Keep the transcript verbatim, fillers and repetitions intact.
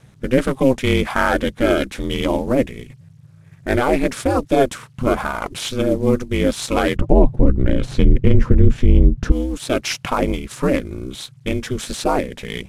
The difficulty had occurred to me already, and I had felt that perhaps there would be a slight awkwardness in introducing two such tiny friends into society.